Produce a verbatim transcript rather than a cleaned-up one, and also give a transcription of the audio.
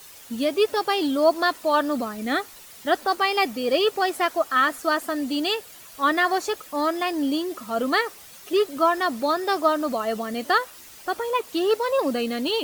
यदि तपाईँ लोभमा पर्नु भएन र तपाईँलाई धेरै पैसाको आश्वासन दिने अनावश्यक अनलाइन लिङ्कहरूमा क्लिक गर्न बन्द गर्नुभयो भने त तपाईँलाई केही पनि हुँदैन नि।